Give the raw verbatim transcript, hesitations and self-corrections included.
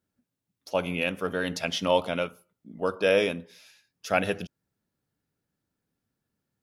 plugging in for a very intentional kind of work day and trying to hit the